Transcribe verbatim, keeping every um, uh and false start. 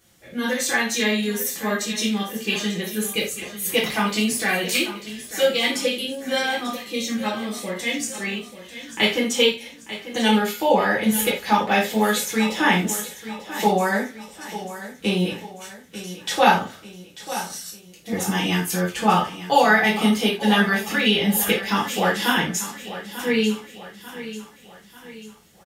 Another strategy I use for teaching multiplication is the skip, skip counting strategy. So again, taking the multiplication problem of four times three, I can take the number four and skip count by fours three times. four, eight, twelve. There's my answer of twelve. Or I can take the number three and skip count four times. three,